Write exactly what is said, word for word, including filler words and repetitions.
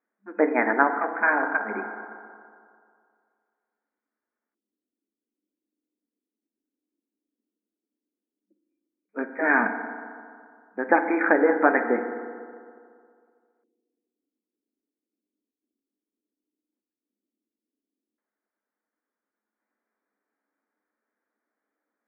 มันเป็นไงนะเล่าคร่าวๆฟังหน่อยดิรู้จักรู้จักที่เคยเล่นตอนเด็กๆ